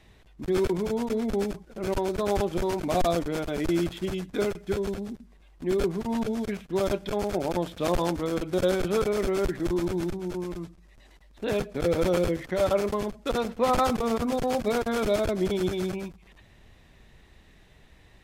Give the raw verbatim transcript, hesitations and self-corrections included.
Nous rendons hommage ici de tout. Nous vous souhaitons ensemble des heureux jours. Cette charmante femme, mon bel ami,